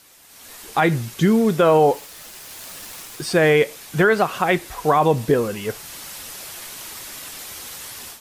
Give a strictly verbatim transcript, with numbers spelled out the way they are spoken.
I do, though, say there is a high probability, if